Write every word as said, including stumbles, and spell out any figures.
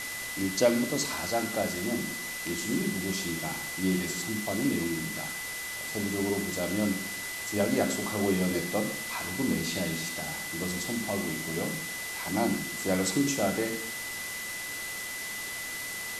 일 장부터 사 장까지는 예수님이 누구신가 이에 대해서 선포하는 내용입니다. 세부적으로 보자면 구약이 약속하고 예언했던 바로 그 메시아이시다. 이것을 선포하고 있고요. 다만 구약을 성취하되